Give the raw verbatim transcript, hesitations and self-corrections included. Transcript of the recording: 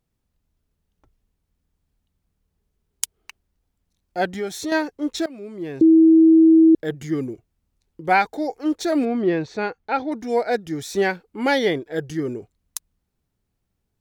aduosia nkyɛmu mmiɛnsa aduonu. Baako nkyɛmu mmiɛnsa ahodoɔ aduosia ma yɛn aduonu.